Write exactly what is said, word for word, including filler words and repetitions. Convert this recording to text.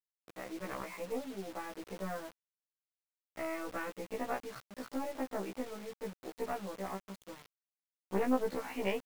تقريبا او اي حاجه. وبعد كده آه وبعد كده بقى بتختار انت توقيت الوليد وبتبقى المواضيع ارخص شويه. ولما بتروح هناك